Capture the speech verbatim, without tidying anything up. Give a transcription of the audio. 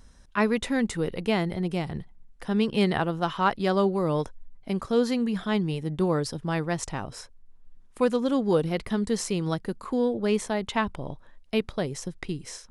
I returned to it again and again, coming in out of the hot yellow world and closing behind me the doors of my rest house. For the little wood had come to seem like a cool wayside chapel, a place of peace.